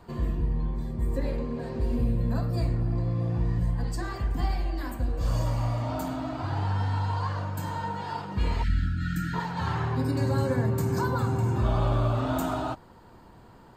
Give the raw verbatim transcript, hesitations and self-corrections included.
You can do louder. Come on.